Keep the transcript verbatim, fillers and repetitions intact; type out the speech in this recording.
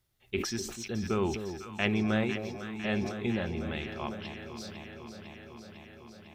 exists in both animate and inanimate objects.